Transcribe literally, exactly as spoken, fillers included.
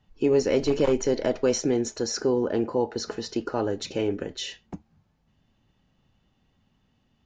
He was educated at Westminster School and Corpus Christi College, Cambridge.